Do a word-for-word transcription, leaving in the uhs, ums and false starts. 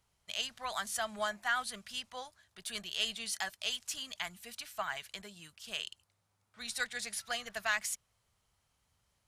In April on some one thousand people between the ages of eighteen and fifty-five in the U K. Researchers explained that the vaccine